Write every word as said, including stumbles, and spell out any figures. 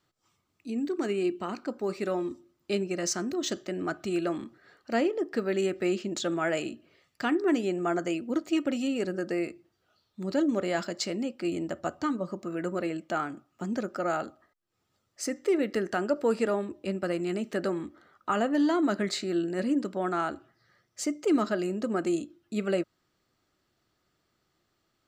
இந்துமதியை பார்க்க போகிறோம் என்கிற சந்தோஷத்தின் மத்தியிலும் ரயிலுக்கு வெளியே பெய்கின்ற மழை கண்மணியின் மனதை உறுத்தியபடியே இருந்தது. முதல் முறையாக சென்னைக்கு இந்த பத்தாம் வகுப்பு விடுமுறையில்தான் வந்திருக்கிறாள். சித்தி வீட்டில் தங்கப் போகிறோம் என்பதை நினைத்ததும் அளவில்லா மகிழ்ச்சியில் நிறைந்து போனாள். சித்தி மகள் இந்துமதி இவளை